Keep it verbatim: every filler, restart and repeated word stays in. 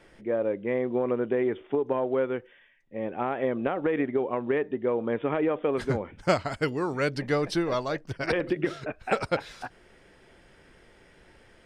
Got a game going on today. It's football weather, and I am not ready to go. I'm ready to go, man. So how y'all fellas doing? We're ready to go, too. I like that. Ready to go.